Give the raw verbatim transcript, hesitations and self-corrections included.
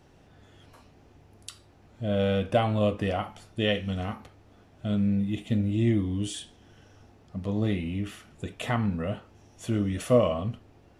uh, download the app, the Aitman app, and you can use, I believe, the camera through your phone